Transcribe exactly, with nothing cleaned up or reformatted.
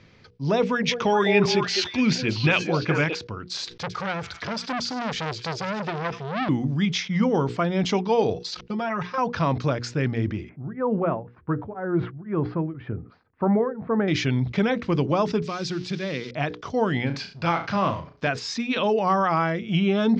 Leverage Corient's exclusive network of experts to craft custom solutions designed to help you reach your financial goals, no matter how complex they may be. Real wealth requires real solutions. For more information, connect with a wealth advisor today at corient dot com. That's C O R I E N